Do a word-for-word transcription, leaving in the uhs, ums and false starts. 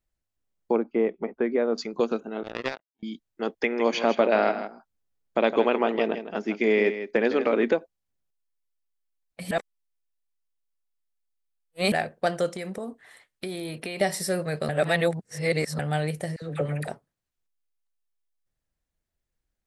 porque me estoy quedando sin cosas en la heladera y no tengo ya para, para comer mañana. Así que, ¿tenés un ratito? ¿Para cuánto tiempo? Y qué gracioso que me contaron hacer eso, armar listas de supermercado.